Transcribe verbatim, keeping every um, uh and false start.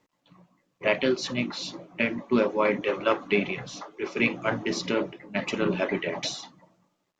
Rattlesnakes tend to avoid developed areas, preferring undisturbed natural habitats.